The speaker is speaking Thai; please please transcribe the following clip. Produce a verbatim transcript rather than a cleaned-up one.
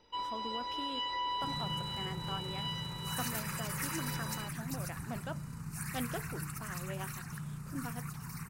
เขารู้ว่าพี่ต้องออกจากงานตอนเนี้ยกำลังใจที่มันทำมาทั้งหมดอะมันก็มันก็สูญเปล่าเลยอะค่ะคุณบาส